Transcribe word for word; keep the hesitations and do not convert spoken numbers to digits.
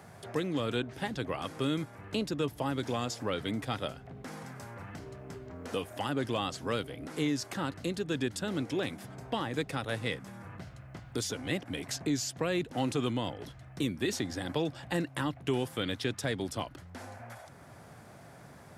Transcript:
spring-loaded pantograph boom into the fiberglass roving cutter. The fiberglass roving is cut into the determined length by the cutter head. The cement mix is sprayed onto the mould, in this example, an outdoor furniture tabletop.